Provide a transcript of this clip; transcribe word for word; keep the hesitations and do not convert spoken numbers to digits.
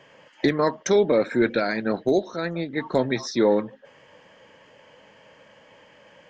Im Oktober führte eine hochrangige Kommission